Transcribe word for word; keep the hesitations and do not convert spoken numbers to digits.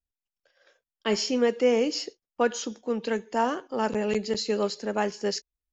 Així mateix, pot subcontractar la realització dels treballs d'escrit.